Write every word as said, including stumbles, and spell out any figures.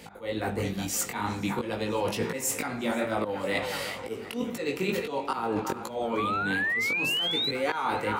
quella degli scambi, quella veloce per scambiare valore, e tutte le crypto altcoin che sono state create